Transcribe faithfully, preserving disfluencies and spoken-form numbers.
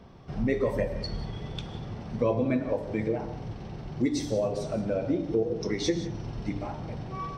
make of it, Government of Bergerac, which falls under the Cooperation Department.